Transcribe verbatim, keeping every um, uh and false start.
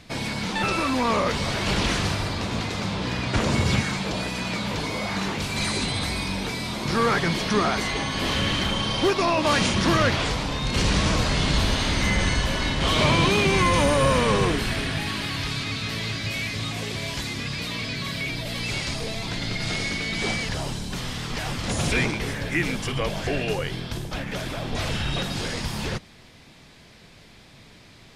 Heavenward! Dragon's Grasp! With all my strength! Sink into the void!